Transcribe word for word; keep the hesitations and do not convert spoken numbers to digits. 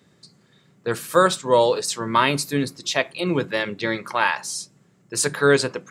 Their first role is to remind students to check in with them during class. This occurs at the